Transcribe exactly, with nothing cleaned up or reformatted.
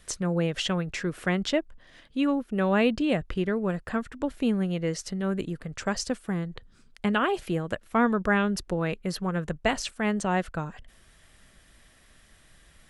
It's no way of showing true friendship. You've no idea, Peter, what a comfortable feeling it is to know that you can trust a friend. And I feel that Farmer Brown's boy is one of the best friends I've got.